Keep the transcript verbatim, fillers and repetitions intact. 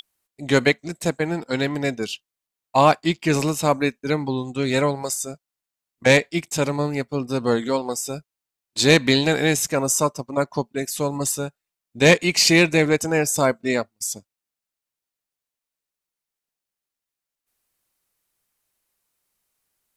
Göbekli Tepe'nin önemi nedir? A. İlk yazılı tabletlerin bulunduğu yer olması. B. İlk tarımın yapıldığı bölge olması. C. Bilinen en eski anıtsal tapınak kompleksi olması. D. İlk şehir devletine ev sahipliği yapması.